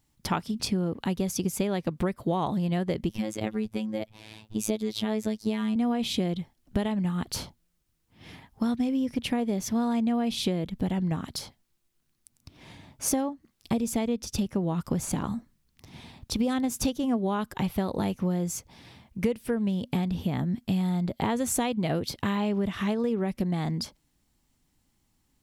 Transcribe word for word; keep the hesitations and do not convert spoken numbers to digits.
talking to, I guess you could say, like a brick wall, you know, that because everything that he said to the child, he's like, yeah, I know I should, but I'm not. Well, maybe you could try this. Well, I know I should, but I'm not. So I decided to take a walk with Sal. To be honest, taking a walk I felt like was good for me and him. And as a side note, I would highly recommend